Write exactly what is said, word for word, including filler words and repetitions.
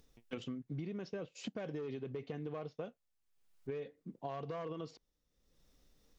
düşünüyorsun? Biri mesela süper derecede backend'i varsa ve ardı ardına